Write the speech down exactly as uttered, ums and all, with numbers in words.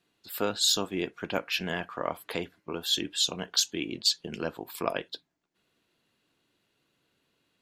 The first Soviet production aircraft capable of supersonic speeds in level flight.